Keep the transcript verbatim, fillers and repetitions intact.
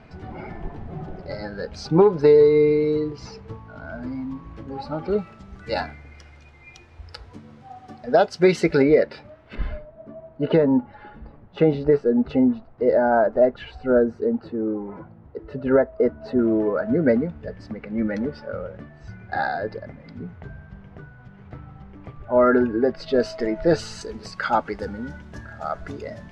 And let's move this. And horizontally. Yeah. And that's basically it. You can change this and change uh, the extras into to direct it to a new menu. Let's make a new menu. So let's add a menu. Or let's just delete this and just copy the menu. Copy and